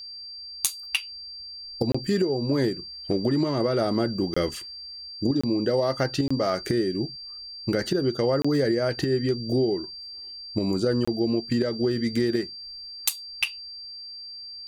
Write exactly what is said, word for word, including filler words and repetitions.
Omupiira omweru ogulimu amabala amaddugavu guli munda w'akatimba akeeru nga kirabika waliwo yali ateebye ggoolo mu muzannyo gw'omupiira gw'ebigere.